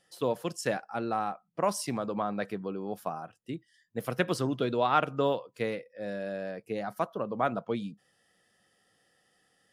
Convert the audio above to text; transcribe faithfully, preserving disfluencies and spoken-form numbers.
forse alla prossima domanda che volevo farti. Nel frattempo saluto Edoardo che, eh, che ha fatto una domanda poi